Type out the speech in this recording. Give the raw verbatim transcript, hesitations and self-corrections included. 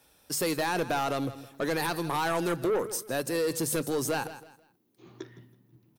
say that about them are going to have them higher on their boards. That's, it's as simple as that.